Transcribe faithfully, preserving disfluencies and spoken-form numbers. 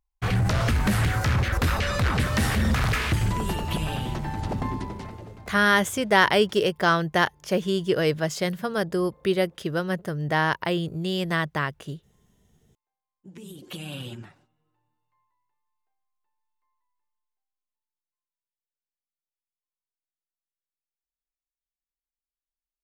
ꯊꯥ ꯑꯁꯤꯗ ꯑꯩꯒꯤ ꯑꯦꯀꯥꯎꯟꯠꯇ ꯆꯍꯤꯒꯤ ꯑꯣꯏꯕ ꯁꯦꯟꯐꯝ ꯑꯗꯨ ꯄꯤꯔꯛꯈꯤꯕ ꯃꯇꯝꯗ ꯑꯩ ꯅꯦ ꯅꯥ ꯇꯥꯈꯤ꯫